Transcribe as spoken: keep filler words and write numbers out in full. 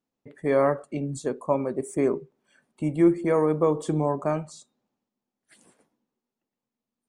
He appeared in the comedy film Did You Hear About the Morgans?